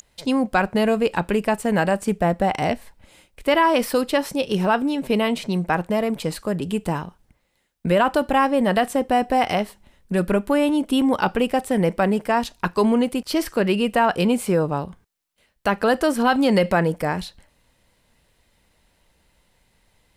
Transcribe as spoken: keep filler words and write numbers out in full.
finančnímu partnerovi aplikace nadaci P P F, která je současně i hlavním finančním partnerem Česko Digital. Byla to právě nadace P P F, kdo propojení týmu aplikace Nepanikař a komunity Česko Digital inicioval. Tak letos hlavně Nepanikař